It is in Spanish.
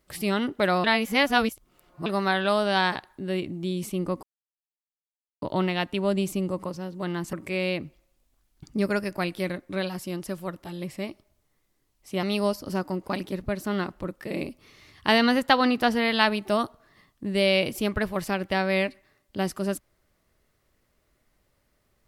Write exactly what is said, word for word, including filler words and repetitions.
però realitzar s'ha vist algo malo da, de, de cinco o negativo de cinco cosas buenas, porque yo creo que cualquier relación se fortalece, sí, amigos, o sea, con cualquier persona, porque además está bonito hacer el hábito de siempre forzarte a ver las cosas